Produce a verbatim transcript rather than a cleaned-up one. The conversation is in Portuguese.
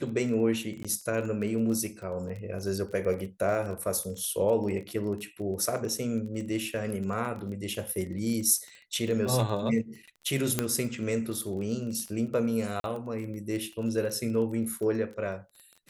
bem hoje estar no meio musical, né? Às vezes eu pego a guitarra, eu faço um solo e aquilo, tipo, sabe assim, me deixa animado, me deixa feliz, tira meus Aham. sentimentos, tira os meus sentimentos ruins, limpa a minha alma e me deixa, vamos dizer assim, novo em folha para